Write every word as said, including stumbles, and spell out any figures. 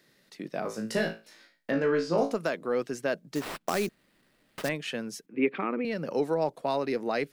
two thousand ten. And the result of that growth is that despite sanctions, the economy and the overall quality of life